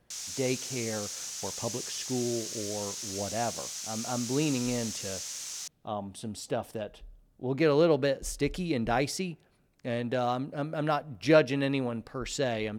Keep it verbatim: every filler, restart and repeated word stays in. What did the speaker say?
daycare or public school or whatever. I'm, I'm leaning into um, some stuff that will get a little bit sticky and dicey, and uh, I'm, I'm I'm not judging anyone per se. I'm